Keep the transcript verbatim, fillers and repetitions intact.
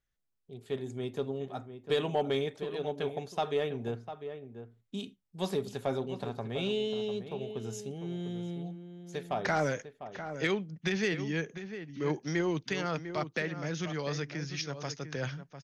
Infelizmente, eu não, a- pelo momento, eu não tenho como saber ainda. E você, você faz algum tratamento, alguma coisa assim? Você faz? Cara, eu deveria. Meu, meu, tem a, a pele mais oleosa que existe na face da Terra.